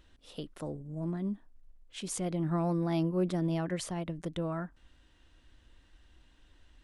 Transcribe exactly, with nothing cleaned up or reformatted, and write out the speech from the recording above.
"Hateful woman," she said in her own language on the outer side of the door.